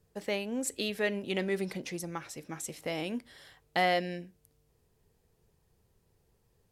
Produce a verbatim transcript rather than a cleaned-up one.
for things. Even, you know, moving country is a massive, massive thing. Um,